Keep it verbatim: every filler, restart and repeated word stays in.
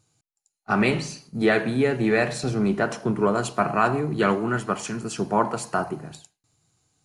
A més, hi havia diverses unitats controlades per ràdio i algunes versions de suport estàtiques.